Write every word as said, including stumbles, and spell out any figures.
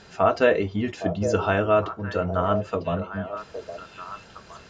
Vater erhielt für diese Heirat unter nahen Verwandten